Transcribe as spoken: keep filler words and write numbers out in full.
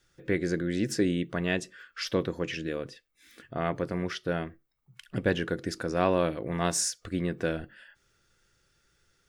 перезагрузиться и понять, что ты хочешь делать. А, потому что, опять же, как ты сказала, у нас принято